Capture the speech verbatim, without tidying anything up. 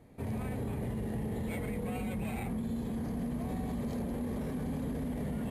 seventy-five laps.